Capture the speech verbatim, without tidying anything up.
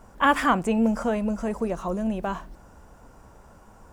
อาถามจริงมึงเคยมึงเคยคุยกับเขาเรื่องนี้ปะ